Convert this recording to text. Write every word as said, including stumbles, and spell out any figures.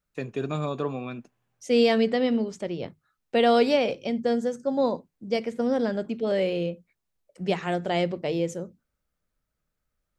sentirnos en otro momento. Sí, a mí también me gustaría. Pero oye, entonces como, ya que estamos hablando tipo de viajar a otra época y eso,